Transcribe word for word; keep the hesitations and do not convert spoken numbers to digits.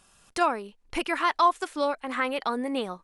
Dory, pick your hat off the floor and hang it on the nail.